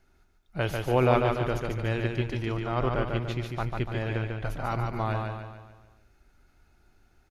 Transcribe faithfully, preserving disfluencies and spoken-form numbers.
Als Vorlage für das Gemälde diente Leonardo da Vincis Wandgemälde Das Abendmahl.